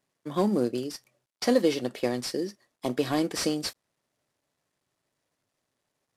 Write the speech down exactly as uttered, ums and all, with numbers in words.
from home movies, television appearances, and behind-the-scenes